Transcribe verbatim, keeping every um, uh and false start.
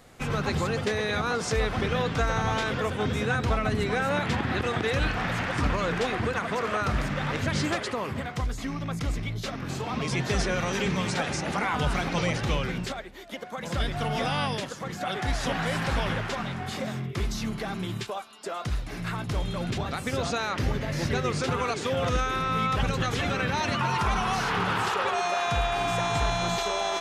Con este avance, pelota en profundidad para la llegada de Rondel. Cerró de muy buena forma el Hashi Bextol. Insistencia de Rodríguez González. Bravo Franco Bextol. Por dentro volado. Al piso Bextol. La Pinoza buscando el centro con la zurda. Pelota arriba en el área.